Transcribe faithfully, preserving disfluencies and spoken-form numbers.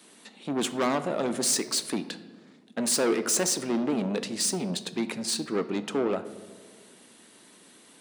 He was rather over six feet, and so excessively lean that he seemed to be considerably taller.